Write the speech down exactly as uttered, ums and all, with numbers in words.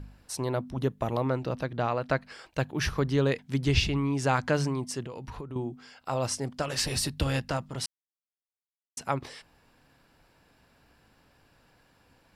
na půdě parlamentu a tak dále, tak, tak už chodili vyděšení zákazníci do obchodů a vlastně ptali se, jestli to je ta prostě. A